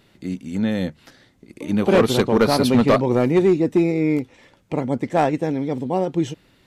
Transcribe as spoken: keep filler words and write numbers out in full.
είναι, είναι χώρο ξεκούραση. Πρέπει να το κάνουμε, κύριε Μπογδανίδη, γιατί πραγματικά ήταν μια εβδομάδα που ίσως